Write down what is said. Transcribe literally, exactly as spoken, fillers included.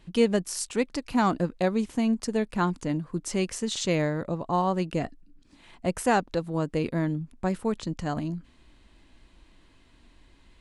give a strict account of everything to their captain, who takes his share of all they get, except of what they earn by fortune-telling.